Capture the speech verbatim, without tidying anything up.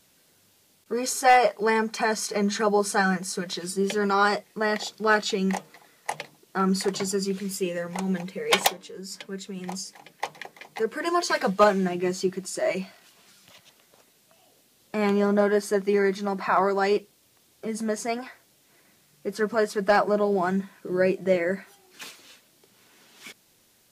Reset, lamp test, and treble silence switches. These are not latch latching um, switches, as you can see. They're momentary switches, which means they're pretty much like a button, I guess you could say. And you'll notice that the original power light is missing. It's replaced with that little one right there.